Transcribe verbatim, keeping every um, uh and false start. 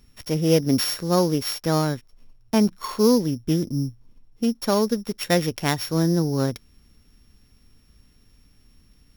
after he had been slowly starved and cruelly beaten, he told of the treasure castle in the wood.